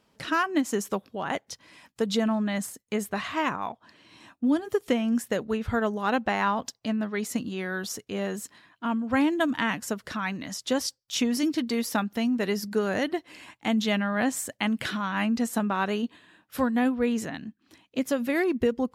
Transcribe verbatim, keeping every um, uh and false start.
Kindness is the what, the gentleness is the how. One of the things that we've heard a lot about in the recent years is um, random acts of kindness, just choosing to do something that is good and generous and kind to somebody for no reason. It's a very biblical